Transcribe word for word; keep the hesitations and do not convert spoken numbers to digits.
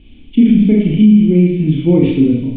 Chief Inspector Heat raised his voice a little.